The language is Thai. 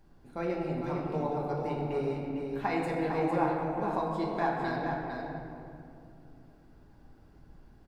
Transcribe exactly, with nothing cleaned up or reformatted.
ก็ยังเห็นทำตัวปกติดีใครจะไปรู้ล่ะว่าเขาคิดแบบนั้นแบบนั้น